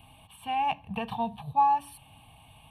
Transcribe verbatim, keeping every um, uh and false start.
c'est d'être en proie